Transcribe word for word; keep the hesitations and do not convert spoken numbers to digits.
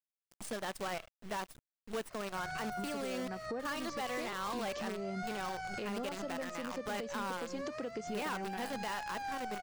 So that's why, that's what's going on. I'm feeling kind of better now, like I'm, you know, kind of getting better now, but um, yeah, because of that, I've kind of been